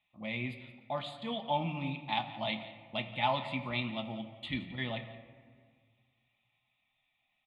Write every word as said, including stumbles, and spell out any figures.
ways are still only at like like galaxy brain level two, where you're like,